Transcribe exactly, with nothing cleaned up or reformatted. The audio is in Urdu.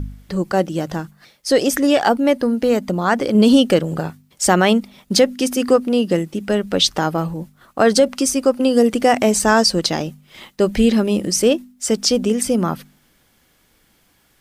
دھوکہ دیا تھا، سو اس لیے اب میں تم پہ اعتماد نہیں کروں گا۔ سامعین، جب کسی کو اپنی غلطی پر پچھتاوا ہو اور جب کسی کو اپنی غلطی کا احساس ہو جائے تو پھر ہمیں اسے سچے دل سے معاف